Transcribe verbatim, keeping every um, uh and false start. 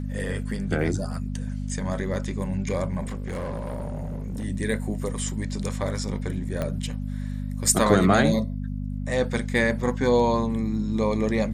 e quindi okay. pesante. Siamo arrivati con un giorno proprio di, di recupero subito da fare solo per il viaggio. Costava di meno. Eh, perché proprio lo, lo riempie